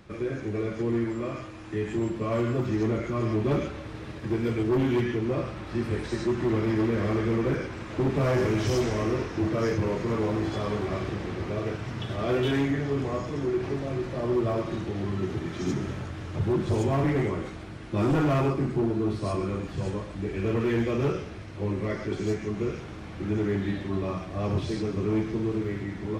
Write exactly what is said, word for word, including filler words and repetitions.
നിങ്ങളെപ്പോലെയുള്ള ഏറ്റവും താഴ്ന്ന ജീവനക്കാർ മുതൽ ഇതിന്റെ മുകളിലേക്കുള്ള ചീഫ് എക്സിക്യൂട്ടീവ് വരെയുള്ള ആളുകളുടെ കൂട്ടായ പരിശ്രമമാണ്, കൂട്ടായ പ്രവർത്തനമാണ് ഈ സ്ഥാപനം ആവശ്യപ്പെടുന്നത്. അല്ലാതെ ആരുടെയെങ്കിലും ഒരു മാത്രം വിളിക്കുന്ന ഈ സ്ഥാപനം ലാഭത്തിൽ പോകുന്നത് തിരിച്ചില്ല. അപ്പോൾ സ്വാഭാവികമായി നല്ല ലാഭത്തിൽ പോകുന്ന ഒരു സ്ഥാപനം ഇടപെടേണ്ടത് കോൺട്രാക്ടേഴ്സിനെ കൊണ്ട് ഇതിനു വേണ്ടിയിട്ടുള്ള ആവശ്യങ്ങൾ നിറവേറ്റുന്നതിന് വേണ്ടിയിട്ടുള്ള